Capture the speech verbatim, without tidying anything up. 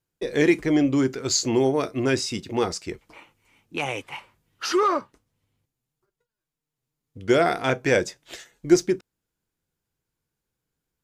рекомендует снова носить маски. Я это... Что? Да, опять. Госпиталь...